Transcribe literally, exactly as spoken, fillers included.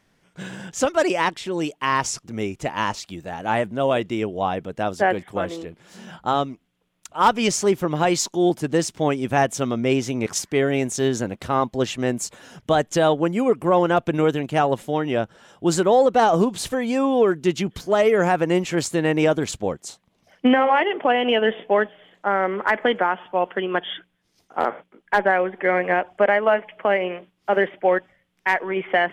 Somebody actually asked me to ask you that. I have no idea why, but that was That's a good question. Um, obviously, from high school to this point, you've had some amazing experiences and accomplishments. But uh, when you were growing up in Northern California, was it all about hoops for you, or did you play or have an interest in any other sports? No, I didn't play any other sports. Um, I played basketball pretty much uh, as I was growing up, but I loved playing other sports at recess